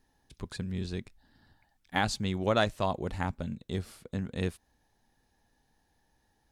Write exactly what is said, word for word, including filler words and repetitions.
Books and Music asked me what I thought would happen if if